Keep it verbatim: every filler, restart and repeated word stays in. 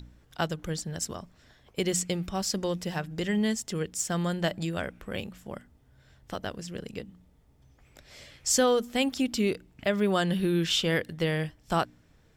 other person as well. It is impossible to have bitterness towards someone that you are praying for. Thought that was really good. So thank you to everyone who shared their thoughts